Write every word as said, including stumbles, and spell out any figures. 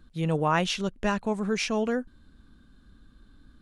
You know why she looked back over her shoulder?